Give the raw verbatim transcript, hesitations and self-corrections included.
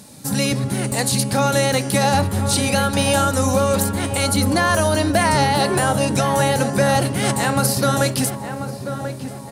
Sleep, and she's calling a cab. She got me on the ropes, and she's not holding back. Now they're going to bed, and my stomach is